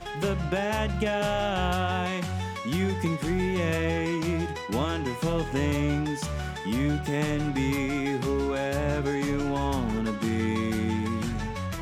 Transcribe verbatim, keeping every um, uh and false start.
the bad guy. You can create wonderful things. You can be whoever you want to be.